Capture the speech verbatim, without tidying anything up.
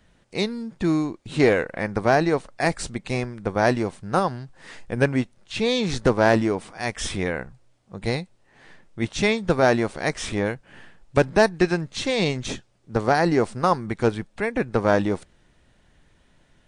into here, and the value of x became the value of num, and then we changed the value of x here. Okay, we changed the value of x here, but that didn't change the value of num because we printed the value of